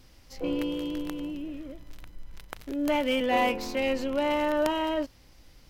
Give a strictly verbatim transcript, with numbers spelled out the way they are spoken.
See that he likes as well as